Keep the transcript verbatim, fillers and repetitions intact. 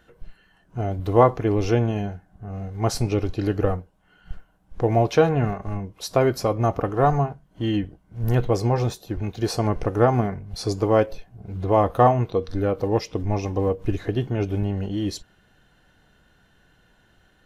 два приложения мессенджера Telegram. По умолчанию ставится одна программа, и нет возможности внутри самой программы создавать два аккаунта для того, чтобы можно было переходить между ними и